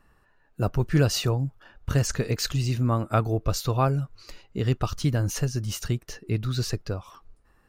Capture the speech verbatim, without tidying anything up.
La population, presque exclusivement agro-pastorale, est répartie dans seize districts et douze secteurs.